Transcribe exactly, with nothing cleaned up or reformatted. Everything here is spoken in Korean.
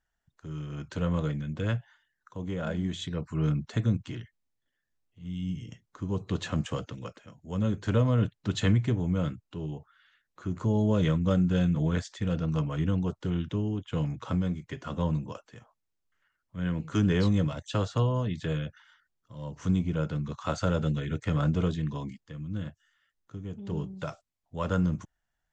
그 드라마가 있는데 거기에 아이유 씨가 부른 퇴근길 이 그것도 참 좋았던 것 같아요. 워낙에 드라마를 또 재밌게 보면 또 그거와 연관된 오에스티라든가 뭐 이런 것들도 좀 감명 깊게 다가오는 것 같아요. 왜냐면 그 그치. 내용에 맞춰서 이제 어, 분위기라든가 가사라든가 이렇게 만들어진 거기 때문에 그게 또 음, 딱 와닿는